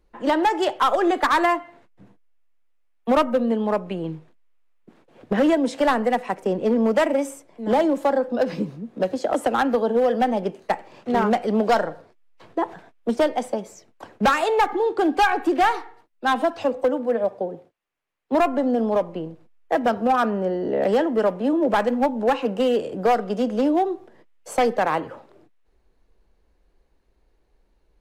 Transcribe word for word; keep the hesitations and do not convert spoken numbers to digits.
لما اجي اقول لك على مربي من المربيين، ما هي المشكله عندنا في حاجتين، ان المدرس نعم. لا يفرق ما بين، ما فيش اصلا عنده غير هو المنهج نعم. المجرد. لا مش ده الاساس، مع انك ممكن تعطي ده مع فتح القلوب والعقول. مربي من المربين، مجموعه من العيال وبيربيهم، وبعدين هوب واحد جه جار جديد ليهم سيطر عليهم.